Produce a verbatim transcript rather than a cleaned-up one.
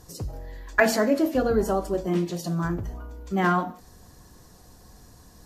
I started to feel the results within just a month. Now,